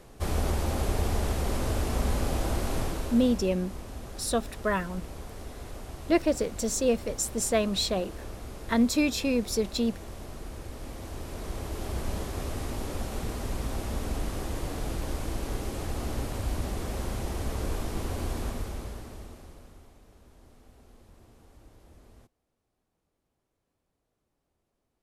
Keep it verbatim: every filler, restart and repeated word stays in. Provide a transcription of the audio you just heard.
Medium, soft brown. Look at it to see if it's the same shape. And two tubes of G P.